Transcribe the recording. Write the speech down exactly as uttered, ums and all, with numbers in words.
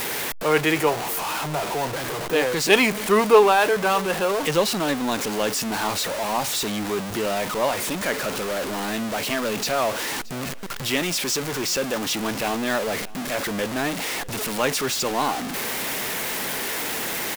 Or did he go, I'm not going back up there? Well, then he threw the ladder down the hill? It's also not even like the lights in the house are off, so you would be like, well, I think I cut the right line, but I can't really tell. Jenny specifically said that when she went down there, like, after midnight, that the lights were still on.